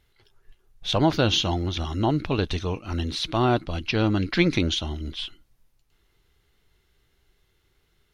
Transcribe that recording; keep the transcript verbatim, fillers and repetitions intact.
Some of their songs are non-political and inspired by German drinking songs.